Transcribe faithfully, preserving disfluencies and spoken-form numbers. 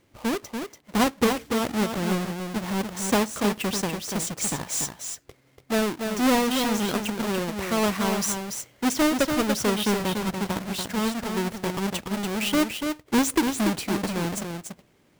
put that big thought in your brain of how to self-coach yourself to success. Now, D L, she's an entrepreneurial powerhouse. We started the conversation by talking about her strong belief that entrepreneurship is the key to advancement.